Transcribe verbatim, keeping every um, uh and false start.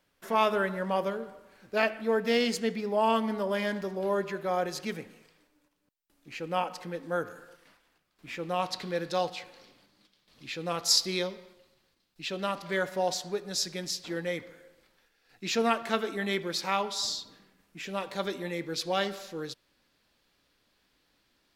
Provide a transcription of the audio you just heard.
father and your mother, that your days may be long in the land the Lord your God is giving you. You shall not commit murder. You shall not commit adultery. You shall not steal. You shall not bear false witness against your neighbor. You shall not covet your neighbor's house. You shall not covet your neighbor's wife or his